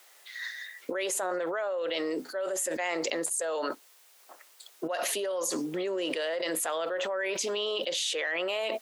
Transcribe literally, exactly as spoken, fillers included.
race on the road and grow this event. And so what feels really good and celebratory to me is sharing it